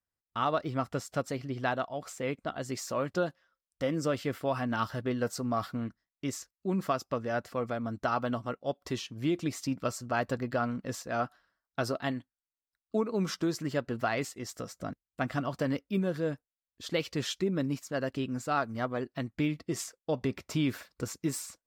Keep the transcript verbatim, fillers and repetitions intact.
Aber ich mache das tatsächlich leider auch seltener, als ich sollte, denn solche Vorher-Nachher-Bilder zu machen, ist unfassbar wertvoll, weil man dabei nochmal optisch wirklich sieht, was weitergegangen ist. Ja. Also ein unumstößlicher Beweis ist das dann. Dann kann auch deine innere schlechte Stimme nichts mehr dagegen sagen, ja, weil ein Bild ist objektiv. Das ist